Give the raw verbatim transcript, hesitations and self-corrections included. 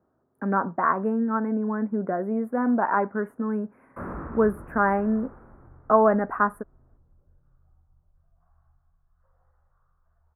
I'm not bagging on anyone who does use them, but I personally was trying, oh, and a passive